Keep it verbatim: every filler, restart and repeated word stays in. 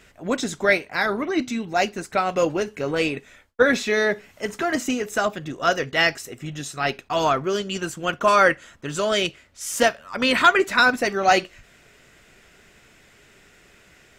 which is great. I really do like this combo with Gallade. For sure, it's going to see itself into other decks if you just like, oh, I really need this one card. There's only seven. I mean, how many times have you like,